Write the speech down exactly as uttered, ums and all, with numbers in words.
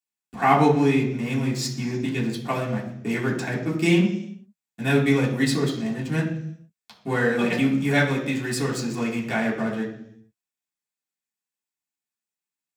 probably mainly skewed because it's probably my favorite type of game, and that would be like resource management, where like okay. you, you have like these resources like in Gaia Project.